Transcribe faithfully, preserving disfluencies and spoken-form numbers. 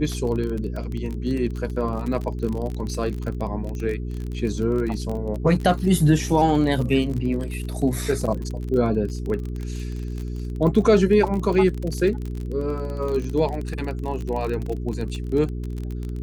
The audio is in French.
plus sur le Airbnb, ils préfèrent un appartement, comme ça ils préparent à manger chez eux, ils sont... Oui, t'as plus de choix en Airbnb, oui, je trouve. C'est ça, ils sont plus à l'aise, oui. En tout cas, je vais encore y penser. Euh, je dois rentrer maintenant, je dois aller me reposer un petit peu.